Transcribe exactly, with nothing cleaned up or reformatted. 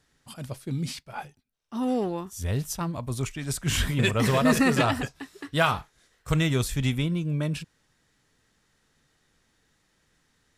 auch einfach für mich behalten. Oh. Seltsam, aber so steht es geschrieben, oder so hat er es gesagt. Ja, Cornelius, für die wenigen Menschen,